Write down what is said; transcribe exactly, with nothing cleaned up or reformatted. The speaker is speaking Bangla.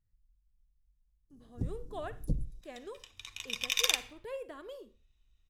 ভয়ঙ্কর কেন? এটা কি এতটাই দামি?